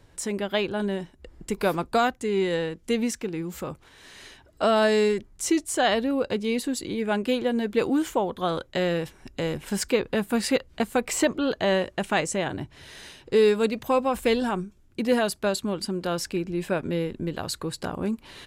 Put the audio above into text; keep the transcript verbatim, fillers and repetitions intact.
tænker reglerne, det gør mig godt, det er det, vi skal leve for. Og øh, tit så er det jo, at Jesus i evangelierne bliver udfordret af, af, forske, af, for, af for eksempel af, af farisæerne, øh, hvor de prøver at fælde ham i det her spørgsmål, som der er sket lige før med, med Lars Gustav, ikke?